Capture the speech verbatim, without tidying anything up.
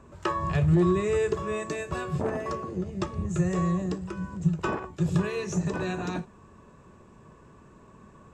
And we're living in the present, the present that I